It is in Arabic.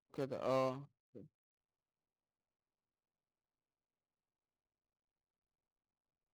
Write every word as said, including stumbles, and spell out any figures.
كده اه.